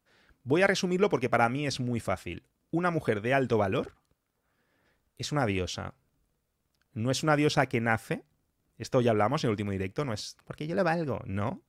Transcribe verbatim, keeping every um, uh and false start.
Voy a resumirlo porque para mí es muy fácil. Una mujer de alto valor es una diosa. No es una diosa que nace. Esto ya hablamos en el último directo. No es porque yo lo valgo. No.